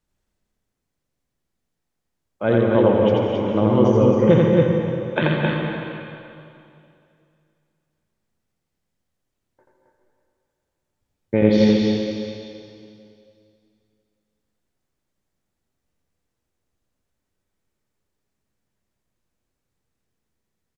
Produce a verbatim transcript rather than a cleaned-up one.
ايوه طبعا، احنا هنهزر. ماشي.